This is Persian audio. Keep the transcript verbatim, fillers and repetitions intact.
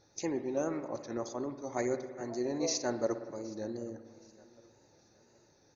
که میبینم آتنا خانم تو حیاط پنجره نیستن برای پاییدنه.